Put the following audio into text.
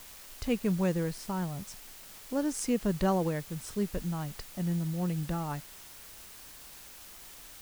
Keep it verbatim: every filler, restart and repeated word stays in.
Take him where there is silence. Let us see if a Delaware can sleep at night and in the morning die."